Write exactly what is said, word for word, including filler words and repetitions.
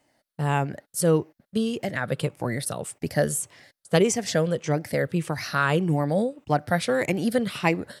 Um, so be an advocate for yourself, because studies have shown that drug therapy for high normal blood pressure and even high